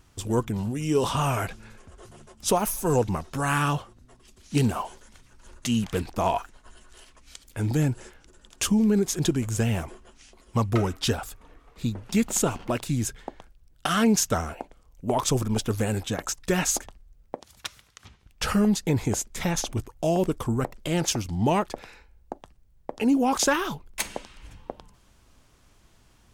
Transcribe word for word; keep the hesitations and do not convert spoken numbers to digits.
was working real hard, so I furrowed my brow, you know, deep in thought. And then, two minutes into the exam, my boy Jeff, he gets up like he's Einstein, walks over to Mister Vanderjack's desk, turns in his test with all the correct answers marked, and he walks out.